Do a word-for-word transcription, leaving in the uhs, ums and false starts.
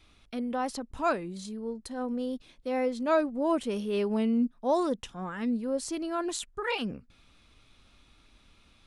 And I suppose you will tell me there is no water here when all the time you are sitting on a spring.